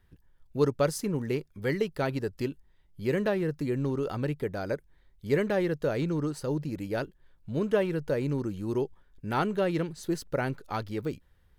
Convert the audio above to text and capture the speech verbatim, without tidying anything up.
ஒரு பர்ஸின் உள்ளே வெள்ளைக் காகிதத்தில் இரண்டாயிரத்து எண்ணூறு அமெரிக்க டாலர், இரண்டாயிரத்து ஐநூறு சவுதி ரியால், மூன்றாயிரத்து ஐநூறு யூரோ, நான்காயிரம் ஸ்விஸ் பிராங்க் ஆகியவை